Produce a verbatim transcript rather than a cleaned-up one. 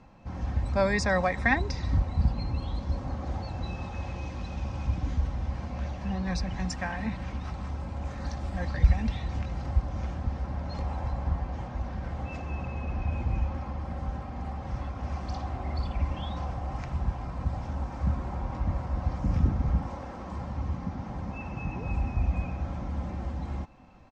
Chloe's our white friend. And then there's our friend Sky, our gray friend.